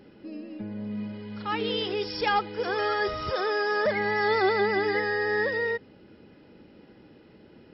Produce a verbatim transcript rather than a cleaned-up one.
解釈